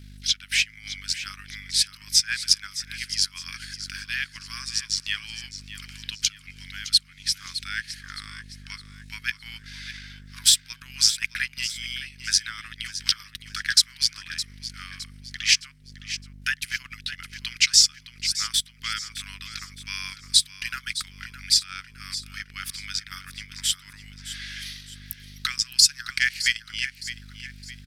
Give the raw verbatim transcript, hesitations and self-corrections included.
především o mezinárodní situaci, mezinárodních výzvách. Tehdy od vás zaznělo, bylo to před volbami ve Spojených státech, obavy o rozpadu, zneklidnění mezinárodního pořádku, tak jak jsme ho znali. Když to, když to teď vyhodnotíme po tom čase, s nástupem Donalda Trumpa, s tou dynamikou, jak on se pohybuje v tom mezinárodním prostoru, ukázalo se nějaké chvění,